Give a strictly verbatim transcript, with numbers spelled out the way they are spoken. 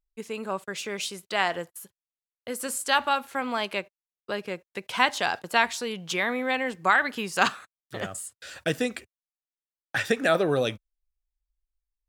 you think, oh, for sure she's dead. It's it's a step up from like a like a the ketchup. It's actually Jeremy Renner's barbecue sauce. Yeah. I think I think now that we're like